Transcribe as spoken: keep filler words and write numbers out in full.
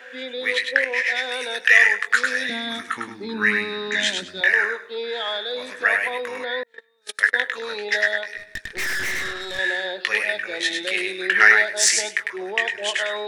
القرآن ترتيلا إنا سنلقي عليك قولا ثقيلا إن ناشئة الليل هي أشد وطئا